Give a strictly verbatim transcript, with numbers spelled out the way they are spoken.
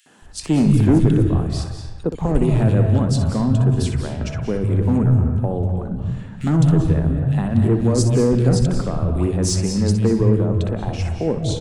Seen through the device, the party had at once gone to this ranch where the owner, Baldwin, mounted them, and it was their dust cloud we had seen as they rode up to Ash Forest.